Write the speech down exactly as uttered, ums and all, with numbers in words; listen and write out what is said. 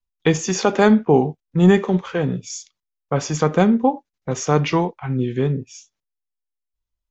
Estis la tempo, ni ne komprenis; pasis la tempo, la saĝo al ni venis.